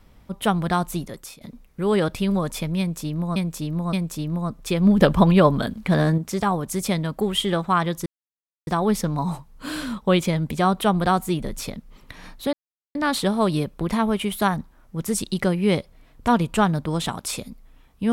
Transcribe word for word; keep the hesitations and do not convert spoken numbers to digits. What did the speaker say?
赚不到自己的钱。如果有听我前面寂寞面寂寞面寂寞节目的朋友们，可能知道我之前的故事的话，就知道为什么我以前比较赚不到自己的钱。所以那时候也不太会去算我自己一个月到底赚了多少钱，因为